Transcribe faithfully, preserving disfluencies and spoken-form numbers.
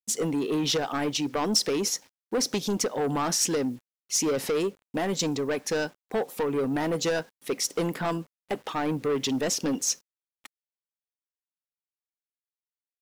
in the Asia I G bond space, we're speaking to Omar Slim, C F A, Managing Director, Portfolio Manager, Fixed Income at Pine Bridge Investments.